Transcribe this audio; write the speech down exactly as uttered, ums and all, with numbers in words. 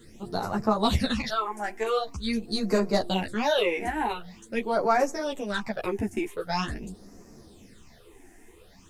that. Like, a lot of that. Oh, I'm like, girl, you, you go get that. Really? Yeah. Like, what, why is there, like, a lack of empathy for Ben?